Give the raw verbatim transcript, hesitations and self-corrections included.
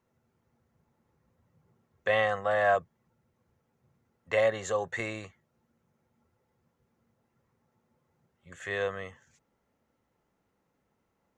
BandLab, Daddy's O P. You feel me?